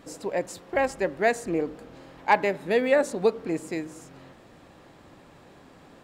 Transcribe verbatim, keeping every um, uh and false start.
To express the breast milk at the various workplaces